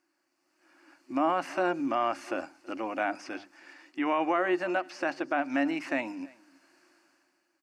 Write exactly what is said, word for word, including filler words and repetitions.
"Martha, Martha," the Lord answered, "you are worried and upset about many things,